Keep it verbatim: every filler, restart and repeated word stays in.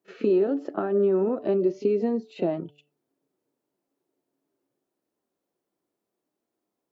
Fields are new and the seasons change.